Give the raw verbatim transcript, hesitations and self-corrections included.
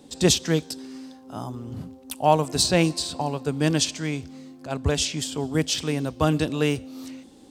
district, um, all of the saints, all of the ministry. God bless you so richly and abundantly.